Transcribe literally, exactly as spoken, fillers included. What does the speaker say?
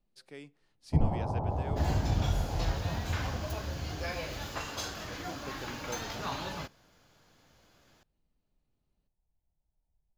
synovia Zebedejovi.